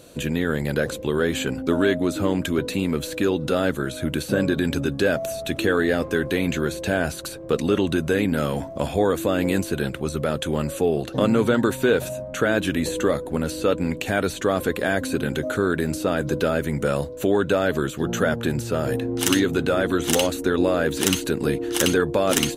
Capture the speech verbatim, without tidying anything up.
engineering and exploration. The rig was home to a team of skilled divers who descended into the depths to carry out their dangerous tasks, but little did they know, a horrifying incident was about to unfold. On November fifth, tragedy struck when a sudden, catastrophic accident occurred inside the diving bell. Four divers were trapped inside. Three of the divers lost their lives instantly, and their bodies